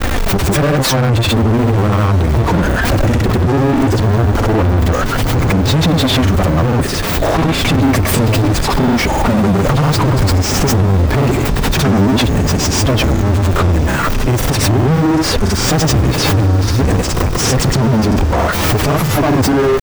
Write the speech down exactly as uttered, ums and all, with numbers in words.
The transition moving around in the corner, I think the ability is more important work. Continuing to shoot about motives, questioning and thinking is crucial, and with obstacles and system pay, determination is essential in overcoming them. It's the rules, the necessities, and it's the six millions in the bar. Without fighting